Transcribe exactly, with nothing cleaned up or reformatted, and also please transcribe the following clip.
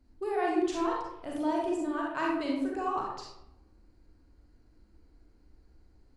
Where are you, Trot? As like as not, I've been forgot.